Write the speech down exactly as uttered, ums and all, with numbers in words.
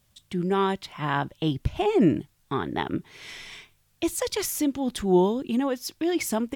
do not have a pen on them. It's such a simple tool. You know, it's really something